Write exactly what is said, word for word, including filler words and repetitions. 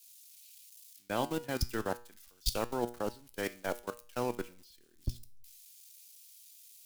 Melman has directed for several present-day network television series.